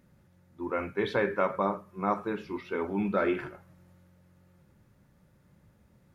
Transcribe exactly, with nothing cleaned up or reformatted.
Durante esa etapa nace su segunda hija.